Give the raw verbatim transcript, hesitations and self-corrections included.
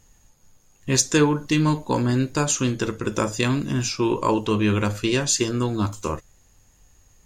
Este último comenta su interpretación en su autobiografía siendo un actor.